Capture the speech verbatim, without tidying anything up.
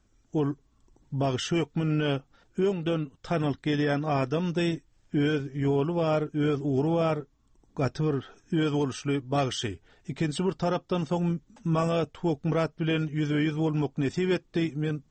ol bagyşy ökmünde öňden tanylyp gelýän adamdy, öz ýoly bar, öz uğru bar, gatyr öz boluşly bagyşy. Ikinji bir tarapdan soň maňa Tuğuk Murat bilen yüz yüz bolmak nesip etdi. Men